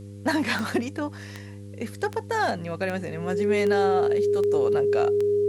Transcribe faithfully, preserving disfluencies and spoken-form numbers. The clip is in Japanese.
なんか割とにパターンに分かりますよね。真面目な人となんか